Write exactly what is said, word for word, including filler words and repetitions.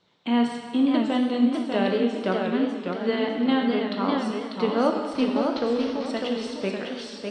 As independent studies document, the Neanderthals developed simple tools such as speakers.